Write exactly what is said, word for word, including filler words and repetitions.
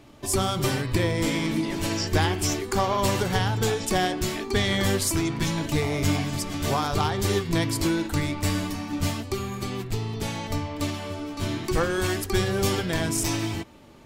Summer day, that's called their habitat. Bears sleep in caves while I live next to a creek. Birds build a nest